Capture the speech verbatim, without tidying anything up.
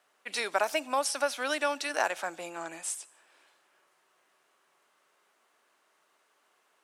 You do, but I think most of us really don't do that, if I'm being honest.